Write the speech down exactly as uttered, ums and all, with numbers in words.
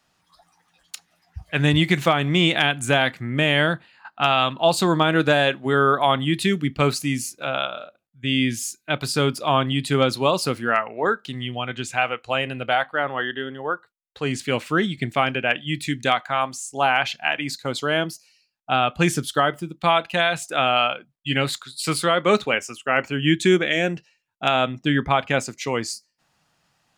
And then you can find me at Zach Mayer. Um, also, a reminder that we're on YouTube. We post these uh, these episodes on YouTube as well. So if you're at work and you want to just have it playing in the background while you're doing your work, please feel free. You can find it at youtube.com slash at East Coast Rams. Uh, please subscribe to the podcast. Uh, you know, subscribe both ways. Subscribe through YouTube and um, through your podcast of choice.